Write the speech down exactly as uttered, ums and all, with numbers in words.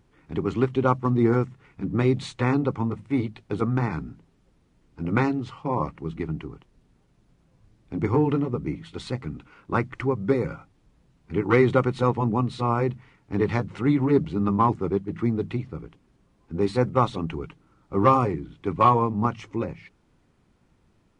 And it was lifted up from the earth, and made stand upon the feet as a man, and a man's heart was given to it. And behold, another beast, a second, like to a bear, and it raised up itself on one side, and it had three ribs in the mouth of it between the teeth of it. And they said thus unto it, Arise, devour much flesh.